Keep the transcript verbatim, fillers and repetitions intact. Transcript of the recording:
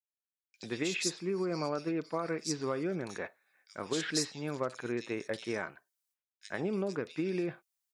Две счастливые молодые пары из Вайоминга вышли с ним в открытый океан. Они много пили,